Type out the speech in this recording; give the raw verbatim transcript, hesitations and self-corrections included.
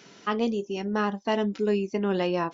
Angen iddi ymarfer am flwyddyn o leiaf.